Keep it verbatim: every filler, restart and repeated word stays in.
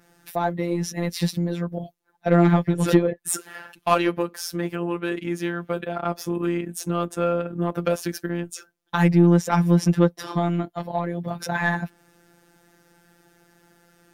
five days, and it's just miserable. I don't know how people so do it. Audiobooks make it a little bit easier, but yeah, absolutely, it's not uh, not the best experience. I do listen. I've listened to a ton of audiobooks. I have.